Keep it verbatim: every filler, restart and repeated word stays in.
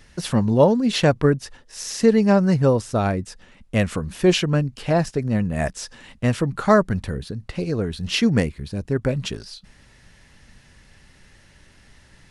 from lonely shepherds sitting on the hillsides, and from fishermen casting their nets, and from carpenters and tailors and shoemakers at their benches.